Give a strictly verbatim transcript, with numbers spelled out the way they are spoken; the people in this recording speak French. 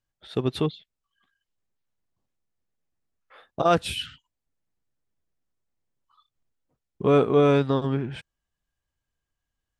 Soba de sauce. Ah, tu... Ouais, ouais, non, mais...